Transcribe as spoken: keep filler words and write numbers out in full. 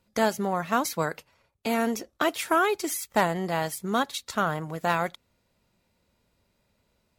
does more housework, and I try to spend as much time with our